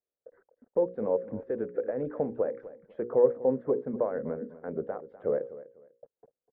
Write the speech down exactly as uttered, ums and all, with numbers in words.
Bogdanov considered that any complex should correspond to its environment and adapt to it.